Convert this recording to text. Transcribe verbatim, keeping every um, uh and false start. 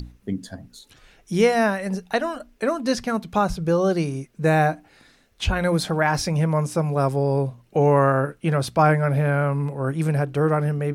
think tanks. Yeah, and I don't I don't discount the possibility that China was harassing him on some level, or, you know, spying on him, or even had dirt on him maybe